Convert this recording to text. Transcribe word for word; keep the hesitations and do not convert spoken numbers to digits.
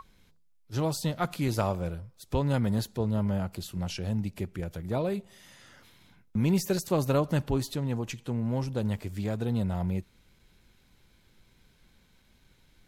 Že vlastne, aký je záver? Splňame, nesplňame, aké sú naše handicapy a tak ďalej. Ministerstvo a zdravotné poisťovne voči k tomu môžu dať nejaké vyjadrenie námiet.